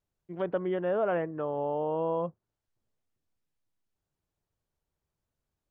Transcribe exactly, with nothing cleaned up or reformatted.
cincuenta millones de dólares, no.